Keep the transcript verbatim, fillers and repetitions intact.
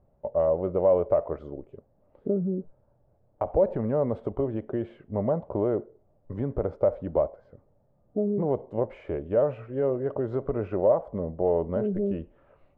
видавали також звуки. Угу. А потім в нього наступив якийсь момент, коли він перестав їбатися. Угу. Ну от взагалі, я ж я якось запереживав, ну, бо, знаєш, угу. такий,